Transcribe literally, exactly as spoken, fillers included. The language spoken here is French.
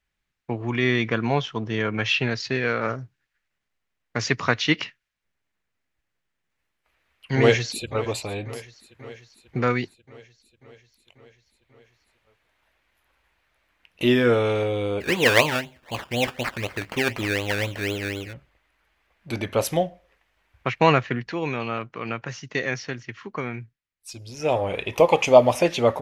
pour rouler également sur des euh, machines assez, euh, assez pratiques. Mais je Ouais, sais, c'est vrai, bah ça aide. bah oui. Et, euh, et voilà, hein. Franchement, je pense qu'on a fait le tour des euh, moyens de, de déplacement. Franchement, on a fait le tour, mais on a, on n'a pas cité un seul. C'est fou quand même. C'est bizarre, ouais. Et toi, quand tu vas à Marseille, tu vas